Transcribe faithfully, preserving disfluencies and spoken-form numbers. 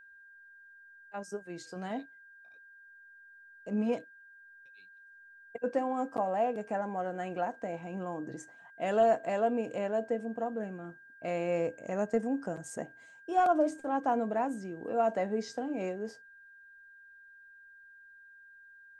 Caso do visto, né? Minha, eu tenho uma colega que ela mora na Inglaterra, em Londres. Ela, ela, me, ela teve um problema. É, ela teve um câncer. E ela veio se tratar no Brasil. Eu até vi estranheiros.